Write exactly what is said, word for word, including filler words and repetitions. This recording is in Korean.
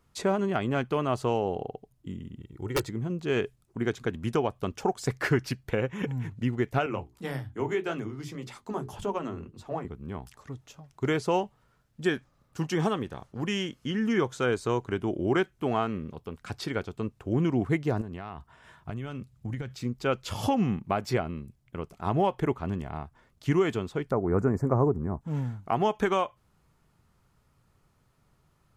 체하느냐 아니냐를 떠나서 이 우리가 지금 현재 우리가 지금까지 믿어왔던 초록색 그 지폐, 음. 미국의 달러, 예. 여기에 대한 의구심이 자꾸만 커져가는 상황이거든요. 그렇죠. 그래서 이제 둘 중에 하나입니다. 우리 인류 역사에서 그래도 오랫동안 어떤 가치를 가졌던 돈으로 회귀하느냐, 아니면 우리가 진짜 처음 맞이한 암호화폐로 가느냐, 기로에 전 서 있다고 여전히 생각하거든요. 음. 암호화폐가